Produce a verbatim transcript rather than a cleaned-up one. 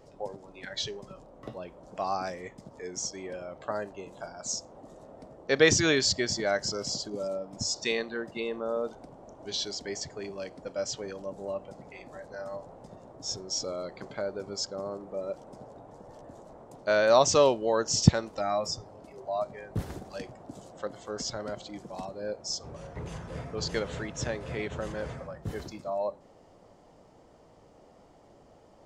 important one you actually want to like buy is the uh, Prime Game Pass. It basically just gives you access to um, standard game mode, which is basically like the best way to level up in the game right now, since uh, competitive is gone. But uh, it also awards ten thousand when you log in, like for the first time after you bought it. So like, you'll just get a free ten K from it for like fifty dollars.